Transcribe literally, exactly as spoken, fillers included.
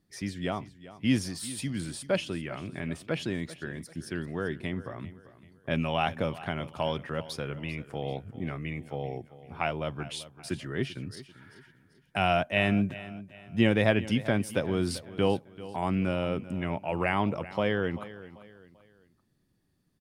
He's young. He's he was especially young and especially inexperienced considering where he came from and the lack of kind of college reps at a meaningful, you know, meaningful high leverage situations. Uh, and, you know, they had a defense that was built on the, you know, around a player and